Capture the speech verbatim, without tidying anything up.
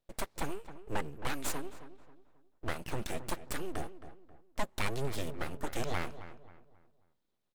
chắc chắn mình đang sống. Bạn không thể chắc chắn được tất cả những gì bạn có thể làm.